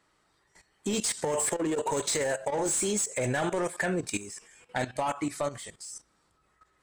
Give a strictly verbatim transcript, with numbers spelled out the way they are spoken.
Each portfolio co-chair oversees a number of committees and party functions.